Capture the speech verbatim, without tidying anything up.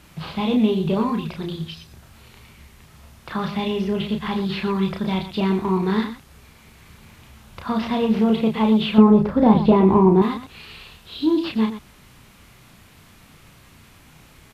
سر میدان تو نیست. تا سر زلف پریشان تو در جمع آمد، تا سر زلف پریشان تو در جمع آمد، هیچ من